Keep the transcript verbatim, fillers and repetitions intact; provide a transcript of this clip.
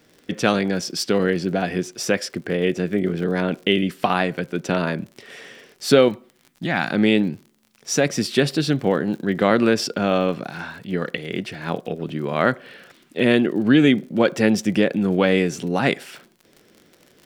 telling us stories about his sexcapades. I think it was around eighty-five at the time. So, yeah, I mean, sex is just as important regardless of uh, your age, how old you are. And really what tends to get in the way is life.